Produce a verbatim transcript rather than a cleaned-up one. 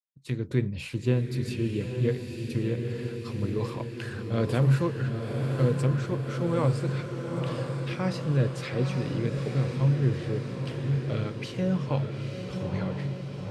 这个对你的时间就其实也也就也很不友好。呃，咱们说，呃，咱们说说回奥斯卡，他现在采取的一个投票方式是，呃，偏好投票制。